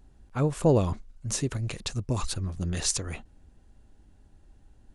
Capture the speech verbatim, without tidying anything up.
I will follow and see if I can get to the bottom of the mystery.